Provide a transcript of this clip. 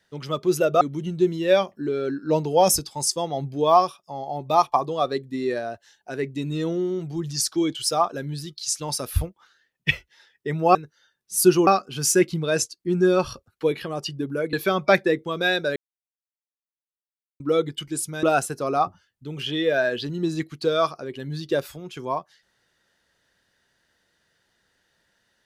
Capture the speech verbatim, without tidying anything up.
Donc je m'impose là-bas. Au bout d'une demi-heure, le, l'endroit se transforme en boire, en, en bar, pardon, avec des, euh, avec des néons, boules disco et tout ça. La musique qui se lance à fond. Et moi, ce jour-là, je sais qu'il me reste une heure pour écrire mon article de blog. J'ai fait un pacte avec moi-même, avec mon blog toutes les semaines là, à cette heure-là. Donc j'ai, euh, j'ai mis mes écouteurs avec la musique à fond, tu vois.